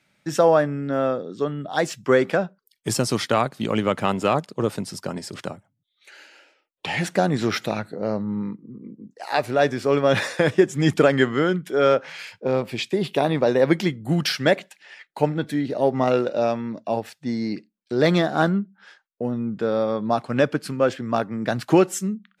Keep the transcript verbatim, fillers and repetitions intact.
ist auch ein äh, so ein Icebreaker. Ist das so stark, wie Oliver Kahn sagt, oder findest du es gar nicht so stark? Der ist gar nicht so stark. Ähm, ja, vielleicht ist Oliver jetzt nicht dran gewöhnt. Äh, äh, verstehe ich gar nicht, weil der wirklich gut schmeckt. Kommt natürlich auch mal ähm, auf die Länge an. Und äh, Marco Neppe zum Beispiel mag einen ganz kurzen.